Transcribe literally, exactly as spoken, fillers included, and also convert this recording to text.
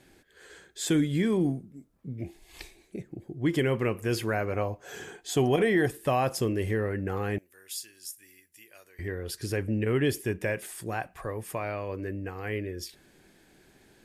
So you, we can open up this rabbit hole. So what are your thoughts on the Hero nine versus the, the other Heroes? Because I've noticed that that flat profile on the nine is